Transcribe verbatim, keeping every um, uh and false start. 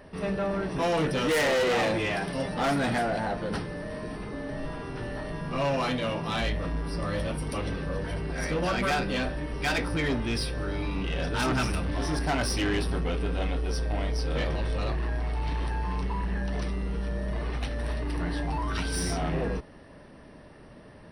ten dollars? Oh, it does. Yeah, yeah, yeah. Oh. I'm gonna have it happen. Oh, I know. I. Sorry, that's a fucking program. Right, Still one I got, yeah. Gotta clear this room. Yeah, this I don't is, have enough. This is kind of serious for both of them at this point, so. Okay, I'll shut up. Nice one. Um,